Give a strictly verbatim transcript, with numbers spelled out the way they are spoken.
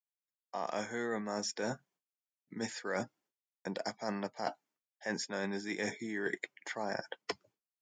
are Ahura Mazda, Mithra, and Apam-napat, hence known as the Ahuric triad.